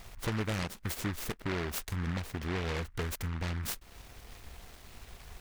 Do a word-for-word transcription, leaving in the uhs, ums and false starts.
From without, as through thick walls, came the muffled roar of bursting bombs.